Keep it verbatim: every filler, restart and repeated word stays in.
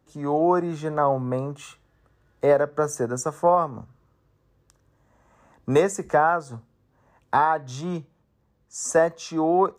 que originalmente era para ser dessa forma. Nesse caso, a A D I sete